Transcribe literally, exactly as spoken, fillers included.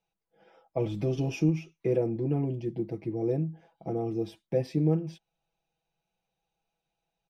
Els dos ossos eren d'una longitud equivalent en els espècimens.